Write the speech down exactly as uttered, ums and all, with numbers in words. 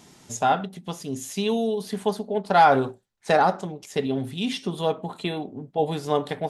sabe? Tipo assim, se, o, se fosse o contrário, será também que seriam vistos ou é porque o, o povo islâmico é